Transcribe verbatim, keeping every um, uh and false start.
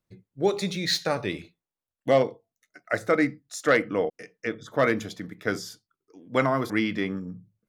What did you study? Well, I studied straight law. It, it was quite interesting because when I was reading